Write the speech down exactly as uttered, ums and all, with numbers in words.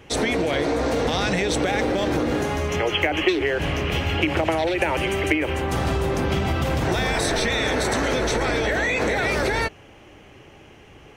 Speedway on his back bumper. You know what you got to do here. Keep coming all the way down. You can beat him. Last chance through the trial.